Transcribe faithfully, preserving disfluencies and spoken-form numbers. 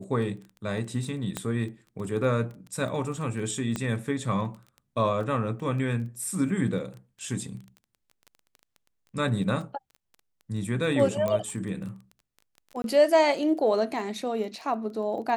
会来提醒你，所以我觉得在澳洲上学是一件非常呃让人锻炼自律的事情。那你呢？你觉得有我觉得，什么区别呢？我觉得在英国的感受也差不多。我感